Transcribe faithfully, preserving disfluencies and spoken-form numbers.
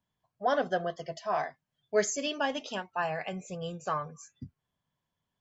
one of them with a guitar, were sitting by the campfire and singing songs.